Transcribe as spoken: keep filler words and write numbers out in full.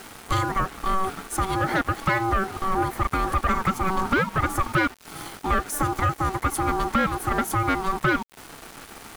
Eh, bueno, eh, seguimos apostando eh, muy fuertemente por la educación ambiental, por acercar los centros de educación ambiental, información ambiental.